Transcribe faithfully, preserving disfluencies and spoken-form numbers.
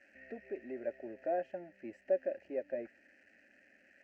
Tupi librakulkashan fistaqa hiyakay